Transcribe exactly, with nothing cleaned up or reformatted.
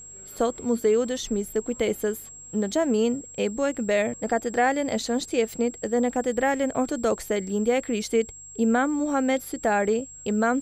Sot Muzeu Dëshmisë dhe Kujtesës, në xhamin Ebu Ekber, në katedralen e Shën Shtjefnit dhe në katedralen ortodokse Lindja e Krishtit, Imam Muhammed Sytari, Imam